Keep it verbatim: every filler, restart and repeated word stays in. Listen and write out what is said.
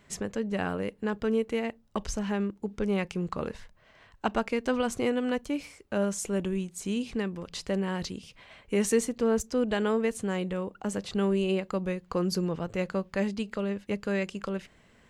jsme to dělali, naplnit je obsahem úplně jakýmkoliv. A pak je to vlastně jenom na těch uh, sledujících nebo čtenářích, jestli si tuhle tu danou věc najdou a začnou ji jakoby konzumovat, jako každýkoliv, jako jakýkoliv